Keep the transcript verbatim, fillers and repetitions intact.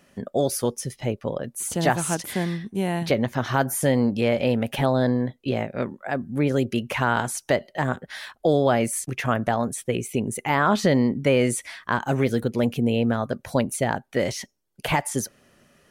and all sorts of people. It's Jennifer just Hudson, yeah. Jennifer Hudson, yeah, Ian McKellen, yeah, a, a really big cast. But uh, always we try and balance these things out. And there's uh, a really good link in the email that points out that Cats is